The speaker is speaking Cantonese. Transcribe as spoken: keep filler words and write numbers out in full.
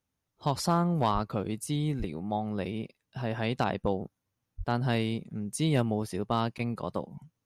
學生話佢知瞭望里係喺大埔，但係唔知有冇小巴經嗰度